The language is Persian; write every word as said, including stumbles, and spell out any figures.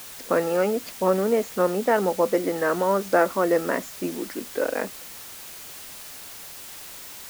اسپانیا یک قانون اسلامی در مقابل نماز در حال مستی وجود دارد.